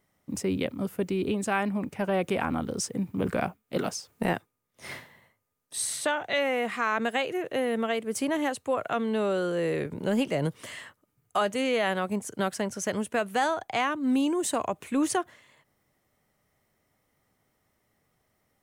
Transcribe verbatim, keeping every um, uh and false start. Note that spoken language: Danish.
til hjemmet, fordi ens egen hund kan reagere anderledes, end den vil gøre ellers. Ja. Så øh, har Merete, øh, Merete Bettina her spurgt om noget, øh, noget helt andet. Og det er nok, nok så interessant. Hun spørger, hvad er minuser og plusser